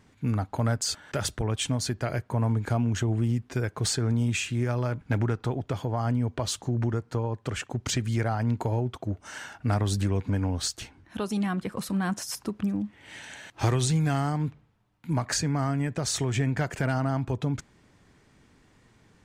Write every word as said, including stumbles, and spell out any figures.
nakonec ta společnost i ta ekonomika můžou být jako silnější, ale nebude to utahování opasků, bude to trošku přivírání kohoutků na rozdíl od minulosti. Hrozí nám těch osmnáct stupňů? Hrozí nám maximálně ta složenka, která nám potom